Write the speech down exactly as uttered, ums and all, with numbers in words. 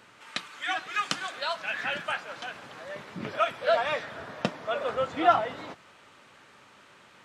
Sal un paso, sal. Cuidado.